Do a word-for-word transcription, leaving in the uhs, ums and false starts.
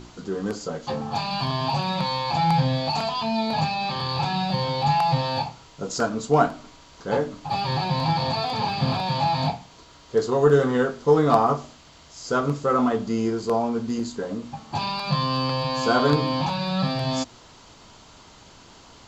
for doing this section. That's sentence one. Okay? Okay, so what we're doing here, pulling off, seventh fret on my D, this is all on the D string. Seven,